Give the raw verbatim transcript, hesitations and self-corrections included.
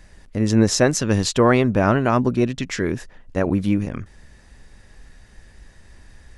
It is in the sense of a historian bound and obligated to truth that we view him.